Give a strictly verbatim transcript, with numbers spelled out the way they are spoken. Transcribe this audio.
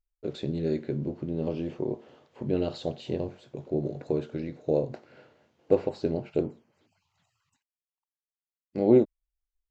C'est vrai que c'est une île avec euh, beaucoup d'énergie, il faut, faut bien la ressentir. Je sais pas quoi, bon, après, est-ce que j'y crois? Pas forcément, je t'avoue. Oui,